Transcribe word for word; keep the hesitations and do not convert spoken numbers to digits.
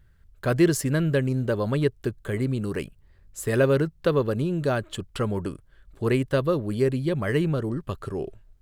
கதிர்சினந் தணிந்தவமயத்துக் கழிமிநுரை செலவறுத்தவவ னீங்காச் சுற்றமொடு புரைதவ வுயரிய மழைமருள் பஃறோ